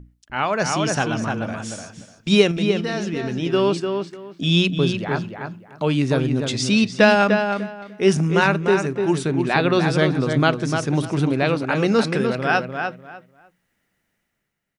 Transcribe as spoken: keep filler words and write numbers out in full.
Ahora sí, Ahora salamandras. Sí, salamandras. Bienvenidas, bienvenidos, bienvenidos. Y pues, y ya, pues ya, hoy es ya de nochecita, es, es martes, martes del curso de milagros. Ya saben que los martes hacemos curso de milagros, a menos que de verdad